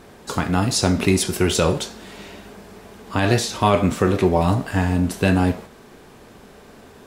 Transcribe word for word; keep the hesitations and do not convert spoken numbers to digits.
Quite nice, I'm pleased with the result. I let it harden for a little while and then I